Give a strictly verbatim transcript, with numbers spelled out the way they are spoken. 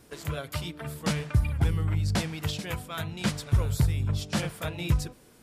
That's where I keep you, friend. Memories give me the strength I need to proceed. Strength I need to